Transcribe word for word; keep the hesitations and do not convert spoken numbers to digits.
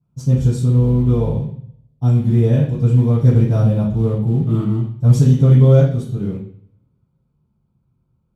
vlastně přesunul do Anglie, potažmo Velké Británie na půl roku. Mm-hmm. Tam se ti to líbilo jak to studium?